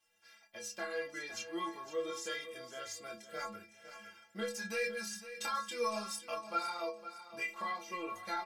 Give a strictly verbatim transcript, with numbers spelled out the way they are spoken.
at Steinbridge Group, a real estate investment company. Mister Davis, talk to us about the crossroad of